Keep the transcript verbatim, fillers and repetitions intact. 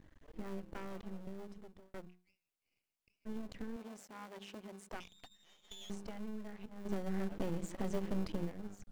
Mary followed him nearly to the door of the room. When he turned, he saw that she had stopped and was standing with her hands over her face, as if in tears.